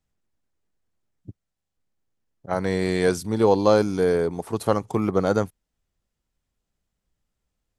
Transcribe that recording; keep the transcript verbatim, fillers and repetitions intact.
يعني يا زميلي والله ال- المفروض فعلا كل بني ادم